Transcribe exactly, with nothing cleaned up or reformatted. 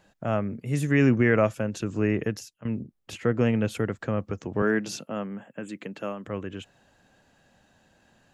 Um, he's really weird offensively. It's I'm struggling to sort of come up with the words. Um, as you can tell, I'm probably just